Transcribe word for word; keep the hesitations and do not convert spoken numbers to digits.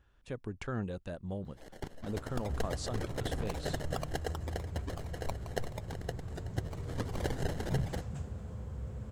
Shepard turned at that moment, and the colonel caught sight of his face.